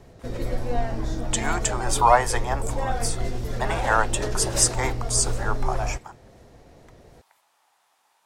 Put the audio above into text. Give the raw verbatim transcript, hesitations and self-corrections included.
Due to his rising influence, many heretics escaped severe punishment.